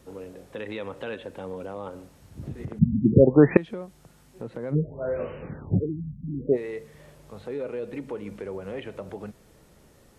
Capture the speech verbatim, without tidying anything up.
Bueno, tres días más tarde ya estábamos grabando. Sí. ¿Por qué sé yo? ¿Lo sacaron? Eh, con salida de Río Trípoli, pero bueno, ellos tampoco...